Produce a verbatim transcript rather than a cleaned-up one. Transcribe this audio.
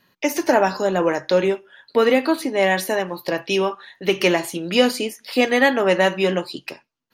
Este trabajo de laboratorio podría considerarse demostrativo de que la simbiosis genera novedad biológica.